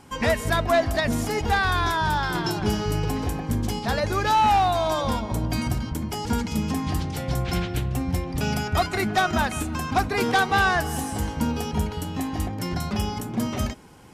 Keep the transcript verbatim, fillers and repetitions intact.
esa vueltecita. Dale duro. Otrita más, otrita más.